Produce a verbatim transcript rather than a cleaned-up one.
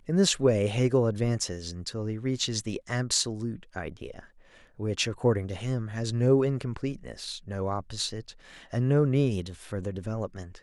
In this way, Hegel advances until he reaches the absolute idea, which, according to him, has no incompleteness, no opposite, and no need for further development.